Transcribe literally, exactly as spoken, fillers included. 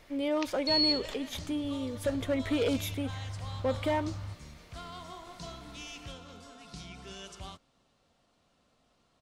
Niels, I got a new H D seven twenty p H D webcam.